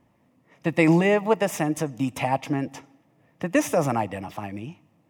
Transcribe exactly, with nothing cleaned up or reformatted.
that they live with a sense of detachment, that this doesn't identify me.